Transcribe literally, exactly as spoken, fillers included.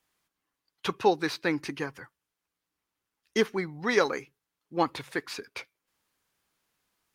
to pull this thing together if we really want to fix it.